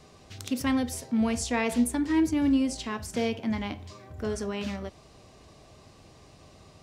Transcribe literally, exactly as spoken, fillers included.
Keeps my lips moisturized, and sometimes, you know, when you use chapstick and then it goes away in your lip.